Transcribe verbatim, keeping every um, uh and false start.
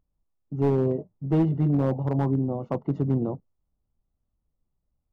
যে দেশ ভিন্ন, ধর্ম ভিন্ন, সবকিছু ভিন্ন,